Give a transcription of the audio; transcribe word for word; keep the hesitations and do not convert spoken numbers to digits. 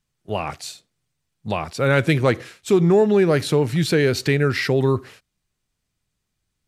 Lots. Lots. And I think like, so normally like, so if you say a standard shoulder